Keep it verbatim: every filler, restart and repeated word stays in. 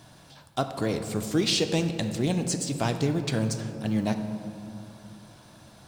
Upgrade for free shipping and three hundred sixty-five day returns on your next